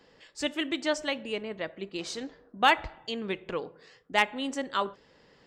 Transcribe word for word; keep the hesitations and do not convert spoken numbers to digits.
So it will be just like D N A replication, but in vitro. That means in out